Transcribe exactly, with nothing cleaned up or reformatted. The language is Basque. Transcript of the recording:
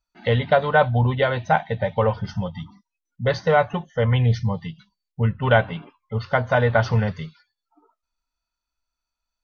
Elikadura burujabetza eta ekologismotik. Beste batzuk feminismotik, kulturatik, euskaltzaletasunetik.